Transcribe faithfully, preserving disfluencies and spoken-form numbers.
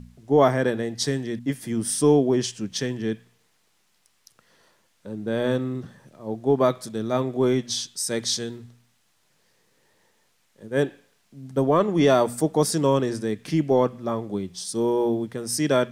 go ahead and then change it if you so wish to change it. And then I'll go back to the language section. And then the one we are focusing on is the keyboard language. So we can see that